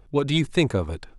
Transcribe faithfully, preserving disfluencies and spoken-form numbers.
What do you think of it?